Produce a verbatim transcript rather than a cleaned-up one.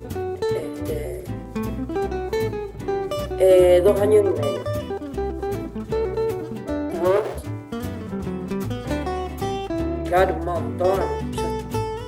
este, eh, dos años y medio. Dos. Claro, un montón.